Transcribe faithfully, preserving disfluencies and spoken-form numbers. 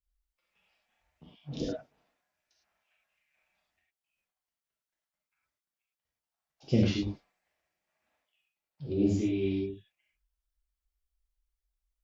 Yeah. Kimchi. Easy.